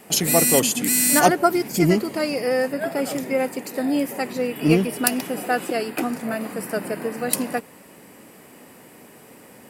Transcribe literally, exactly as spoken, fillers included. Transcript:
naszych wartości. No ale A... powiedzcie, mhm. wy, tutaj, wy tutaj się zbieracie, czy to nie jest tak, że jak mhm. jest manifestacja i kontrmanifestacja, to jest właśnie tak